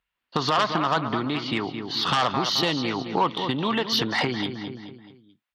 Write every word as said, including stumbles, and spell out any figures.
Teẓra tenɣa ddunit-iw, sxerb ussan-iw, ur d-tennu la tsemmeḥ-iyi.